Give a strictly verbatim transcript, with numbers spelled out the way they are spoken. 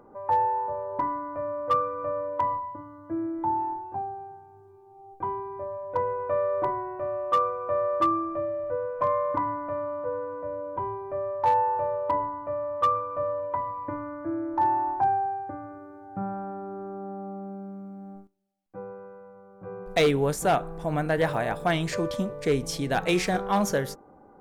Hey, what's up， 朋友们大家好呀，欢迎收听这一期的 Asian Answers。